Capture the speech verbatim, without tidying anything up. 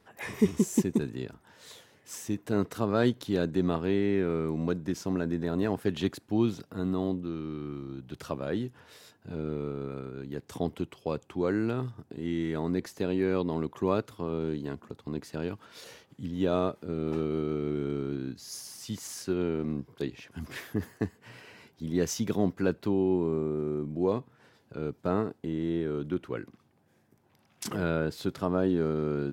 C'est-à-dire, c'est un travail qui a démarré euh, au mois de décembre l'année dernière. En fait, j'expose un an de, de travail. Euh, il y a trente-trois toiles et en extérieur, dans le cloître, euh, il y a un cloître en extérieur, il y a euh, six, euh, ça y est, je sais même plus. Il y a six grands plateaux euh, bois euh, peints et euh, deux toiles. Euh, ce travail euh,